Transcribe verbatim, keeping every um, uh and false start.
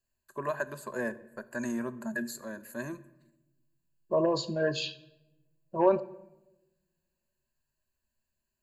كل واحد له سؤال فالتاني يرد عليه بسؤال، فاهم؟ خلاص ماشي. هو انت